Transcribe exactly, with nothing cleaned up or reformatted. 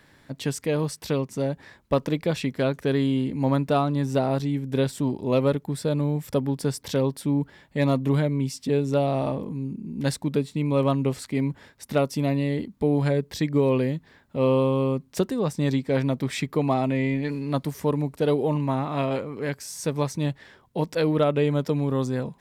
českého střelce Patrika Schicka, který momentálně září v dresu Leverkusenu. V tabulce střelců je na druhém místě za neskutečným Lewandowským, ztrácí na něj pouhé tři góly. Co ty vlastně říkáš na tu Schickománii, na tu formu, kterou on má a jak se vlastně od Eura, dejme tomu, rozjel?